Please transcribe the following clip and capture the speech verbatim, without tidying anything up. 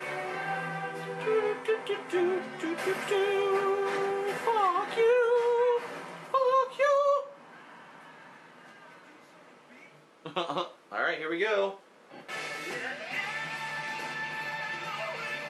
Fuck you! Fuck you! Alright, here we go.